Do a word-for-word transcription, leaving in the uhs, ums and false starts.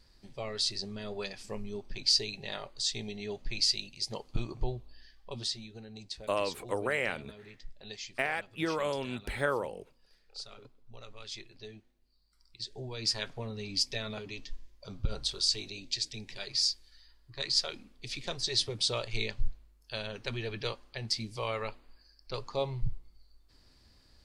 viruses and malware from your P C. Now, assuming your P C is not bootable, obviously you're going to need to have of this Iran downloaded unless you've got at your own peril. So what I advise you to do is always have one of these downloaded and burnt to a C D just in case. Okay, so if you come to this website here, uh, w w w dot antivira dot com,